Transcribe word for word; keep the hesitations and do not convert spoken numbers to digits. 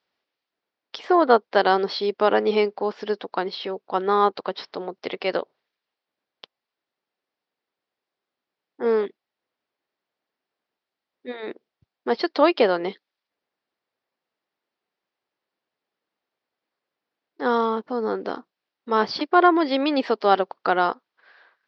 来そうだったら、あの、シーパラに変更するとかにしようかなとかちょっと思ってるけど。うん。うん。ま、ちょっと遠いけどね。ああ、そうなんだ。まあ、シーパラも地味に外歩くから